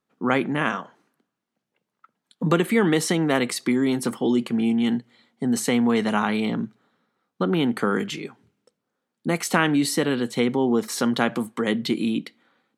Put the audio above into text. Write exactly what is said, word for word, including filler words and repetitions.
right now. But if you're missing that experience of Holy Communion in the same way that I am, let me encourage you. Next time you sit at a table with some type of bread to eat,